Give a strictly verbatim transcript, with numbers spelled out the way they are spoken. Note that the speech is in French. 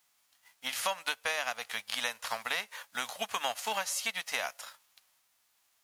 Il forme de pair avec Guylaine Tremblay le Groupement forestier du théâtre.